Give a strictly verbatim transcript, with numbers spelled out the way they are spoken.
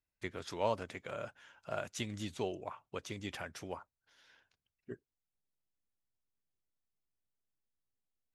这个主要的这个呃经济作物啊，或经济产出啊。